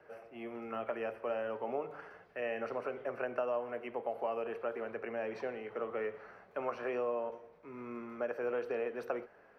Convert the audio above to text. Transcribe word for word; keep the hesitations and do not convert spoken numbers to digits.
y una calidad fuera de lo común. Eh, nos hemos enfrentado a un equipo con jugadores prácticamente de primera división y creo que hemos sido mmm, merecedores de, de esta victoria.